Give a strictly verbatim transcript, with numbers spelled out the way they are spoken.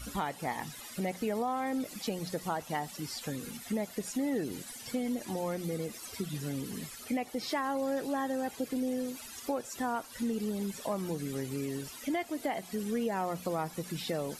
podcast. Connect the alarm, change the podcast you stream. Connect the snooze, ten more minutes to dream. Connect the shower, lather up with the news, sports talk, comedians, or movie reviews. Connect with that three-hour philosophy show